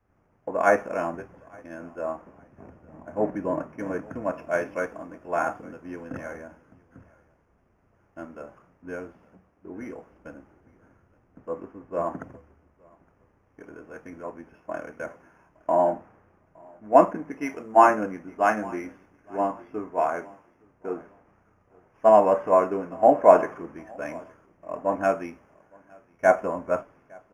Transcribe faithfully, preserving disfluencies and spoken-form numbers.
all the ice around it, and uh, I hope we don't accumulate too much ice right on the glass in the viewing area. And uh, there's the wheel spinning. So this is, uh, here it is, I think that'll be just fine right there. Um, one thing to keep in mind when you're designing these, you want to survive, because some of us who are doing the home projects with these things uh, don't have the capital investment